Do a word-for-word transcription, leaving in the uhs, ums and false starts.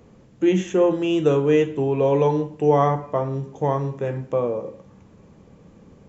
please show me the way to Loyang Tua Pek Kong Temple